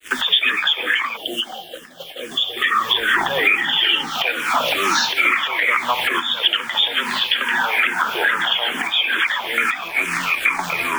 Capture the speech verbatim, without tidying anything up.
statistics legislation every day. Then talking about numbers, twenty-seven to twenty-nine people that have families in the community.